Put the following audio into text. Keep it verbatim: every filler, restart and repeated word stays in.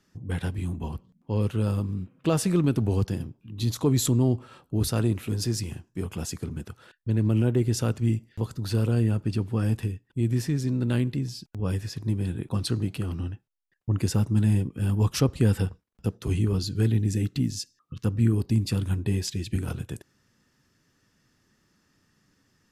बैठा भी हूँ बहुत। और क्लासिकल um, में तो बहुत हैं, जिसको भी सुनो वो सारे इन्फ्लुएंसेस ही हैं प्योर क्लासिकल में। तो मैंने मन्ना डे के साथ भी वक्त गुजारा है यहाँ पे जब वो आए थे। ये this is in the nineties, वो आए थे सिडनी में, कॉन्सर्ट भी किया उन्होंने, उनके साथ मैंने वर्कशॉप किया था। तब तो he was well in his eighties, और तब भी वो तीन चार घंटे स्टेज पे गा लेते थे।